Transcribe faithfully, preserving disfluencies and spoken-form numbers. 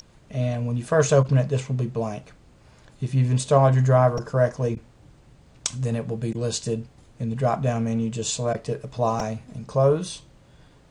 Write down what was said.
And when you first open it, this will be blank. If you've installed your driver correctly, then it will be listed in the drop-down menu. Just select it, apply, and close.